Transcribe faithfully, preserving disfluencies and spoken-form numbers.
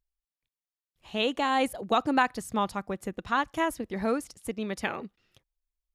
Hey guys, welcome back to Small Talk with Sid, the podcast with your host, Sydney Matone.